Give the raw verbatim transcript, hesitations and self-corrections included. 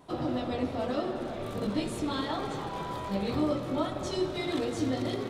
건네벨의 photo with a big smile. 네, 그리고 one, two, three를 외치면은